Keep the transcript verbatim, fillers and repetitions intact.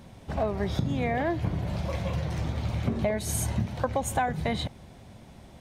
Over here, there's purple starfish.